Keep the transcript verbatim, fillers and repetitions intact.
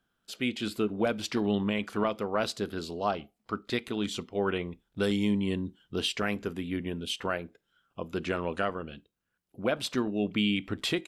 speeches that Webster will make throughout the rest of his life, particularly supporting the Union, the strength of the Union, the strength of the general government. Webster will be particularly